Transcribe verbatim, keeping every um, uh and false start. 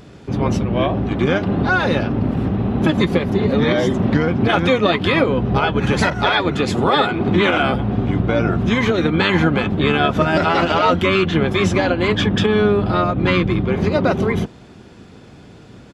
Once in a while. You do that? Oh yeah. fifty fifty at yeah, least. Good. Now, dude, dude like you, I would just, I would just run. You know. You better. Usually the measurement. You know, if I, I I'll gauge him. If he's got an inch or two, uh, maybe. But if he's got about three.